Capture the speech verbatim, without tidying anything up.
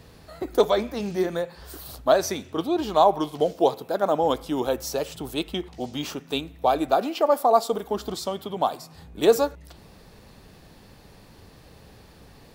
Então vai entender, né? Mas assim, produto original, produto bom, porra, tu pega na mão aqui o headset, tu vê que o bicho tem qualidade. A gente já vai falar sobre construção e tudo mais, beleza?